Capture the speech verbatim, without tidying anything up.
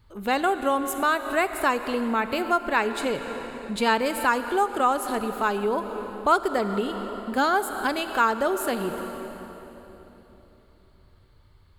વેલોડ્રોમ્સમાં track cycling માટે વપરાય છે, જ્યારે સાઇક્લોક્રોસ હરીફાઈઓ પગદંડી, ઘાસ અને કાદવ સહિત